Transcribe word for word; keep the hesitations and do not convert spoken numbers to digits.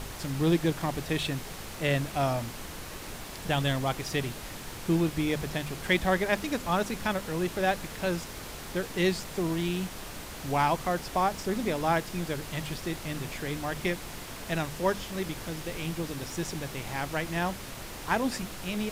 some really good competition in um, down there in Rocket City. Who would be a potential trade target? I think it's honestly kind of early for that because there is three wild card spots. There's going to be a lot of teams that are interested in the trade market. And unfortunately, because of the Angels and the system that they have right now, I don't see any